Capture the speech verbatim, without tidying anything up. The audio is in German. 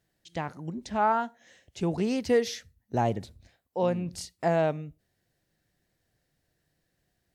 darunter theoretisch leidet. Und ähm,